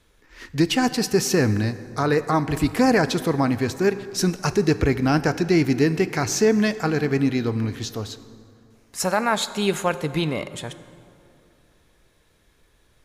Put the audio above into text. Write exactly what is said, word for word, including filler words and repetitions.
De ce aceste semne ale amplificării acestor manifestări sunt atât de pregnante, atât de evidente ca semne ale revenirii Domnului Hristos? Satana știe foarte bine și